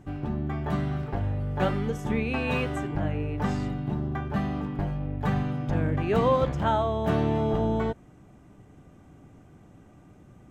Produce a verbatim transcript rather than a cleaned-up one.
from the streets at night. Dirty old town.